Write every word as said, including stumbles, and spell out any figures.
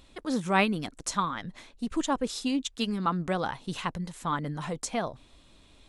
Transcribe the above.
It was raining at the time. He put up a huge gingham umbrella he happened to find in the hotel.